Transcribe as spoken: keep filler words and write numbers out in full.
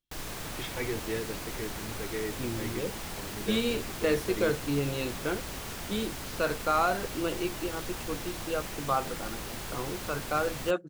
مفيش حاجه زياده فكره ان انت جاي تهاجم في कैसे करती है नियंत्रण कि सरकार, मैं एक यहाँ पे छोटी सी आपको बात बताना चाहता हूँ। सरकार जब